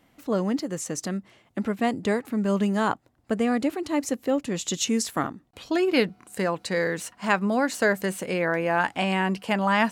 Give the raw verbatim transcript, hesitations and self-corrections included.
flow into the system and prevent dirt from building up. But there are different types of filters to choose from. Pleated filters have more surface area and can last